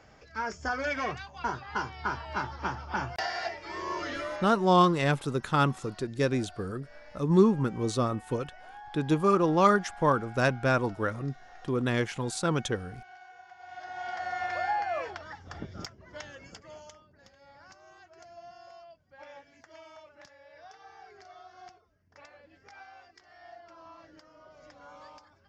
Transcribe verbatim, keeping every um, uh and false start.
Hasta luego. Not long after the conflict at Gettysburg, a movement was on foot to devote a large part of that battleground to a national cemetery.